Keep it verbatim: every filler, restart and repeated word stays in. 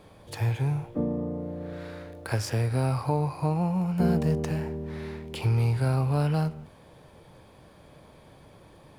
風が頬を撫でて君が笑って